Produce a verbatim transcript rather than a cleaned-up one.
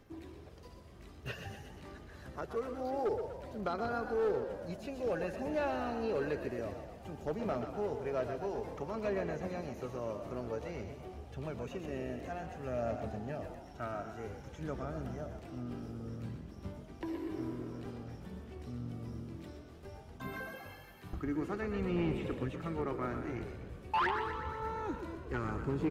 아 쫄고 좀 나가라고. 이 친구 원래 성향이 원래 그래요. 좀 겁이 많고 그래가지고 도망가려는 성향이 있어서 그런 거지. 정말 멋있는 타란툴라거든요. 자 이제 붙이려고 하는데요. 음, 음, 음. 그리고 사장님이 직접 번식한 거라고 하는데 야 번식